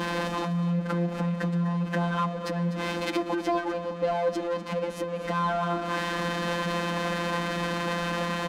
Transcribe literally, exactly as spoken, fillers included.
되겠습니까?